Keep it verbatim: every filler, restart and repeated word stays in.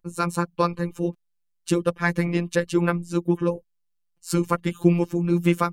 giám sát toàn thành phố, triệu tập hai thanh niên chạy chiều nằm giữa quốc lộ, xử phạt kịch khung một phụ nữ vi phạm.